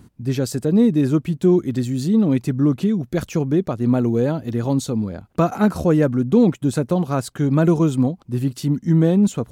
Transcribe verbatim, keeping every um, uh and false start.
Déjà cette année, des hôpitaux et des usines ont été bloqués ou perturbés par des malwares et des ransomware. Pas incroyable donc de s'attendre à ce que malheureusement des victimes humaines soient